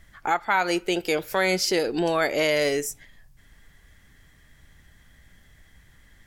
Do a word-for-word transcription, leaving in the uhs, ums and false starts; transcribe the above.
are probably thinking friendship more as